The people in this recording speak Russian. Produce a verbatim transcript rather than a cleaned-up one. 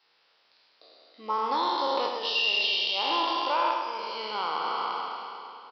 Монато подошедший чемпионат фракции финал.